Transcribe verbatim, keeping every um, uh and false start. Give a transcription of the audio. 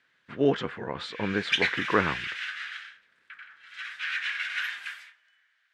water for us on this rocky ground.